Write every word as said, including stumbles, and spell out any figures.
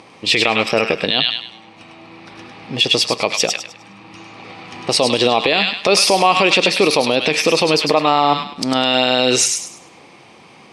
Dzisiaj gramy w te rakiety, nie? Myślę, że to jest spoko opcja. To słoma będzie na mapie. To jest słoma, chodźcie, tekstury słomy. Tekstura słomy jest pobrana e, z